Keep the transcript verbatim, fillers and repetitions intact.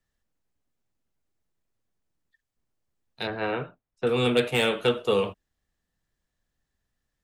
Aham. Você não lembra quem era o cantor?